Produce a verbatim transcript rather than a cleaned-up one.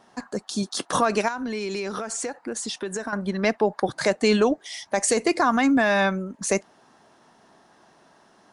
qui, qui programme les, les recettes, là, si je peux dire, entre guillemets, pour, pour traiter l'eau. Fait que ça a été quand même... Euh,